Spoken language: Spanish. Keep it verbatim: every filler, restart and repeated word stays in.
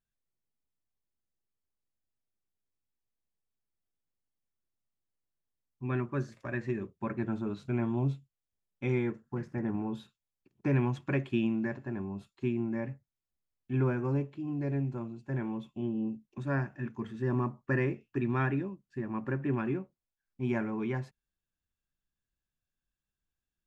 Bueno, pues es parecido, porque nosotros tenemos, eh, pues tenemos, tenemos pre-kinder, tenemos kinder. Luego de kinder, entonces tenemos un, o sea, el curso se llama pre-primario, se llama pre-primario, y ya luego ya